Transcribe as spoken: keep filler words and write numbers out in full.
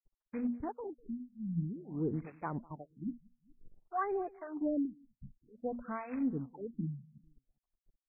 And so you in some other things. Why not tell him your kind and open?